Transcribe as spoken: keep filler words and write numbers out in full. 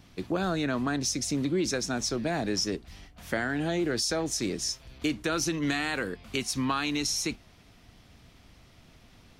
Like, well, you know, minus sixteen degrees, that's not so bad. Is it Fahrenheit or Celsius? It doesn't matter. It's minus six.